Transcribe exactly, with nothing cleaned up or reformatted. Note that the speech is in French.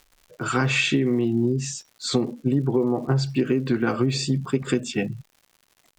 Rachéménis sont librement inspirés de la Russie pré-chrétienne.